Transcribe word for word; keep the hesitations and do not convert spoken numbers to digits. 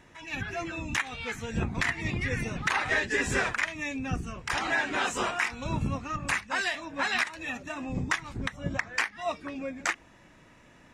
نهتم وقص الحوين الجسر حق الجسر من النصر من النصر الله فخر الدكتوبة نهتم وقص الحوين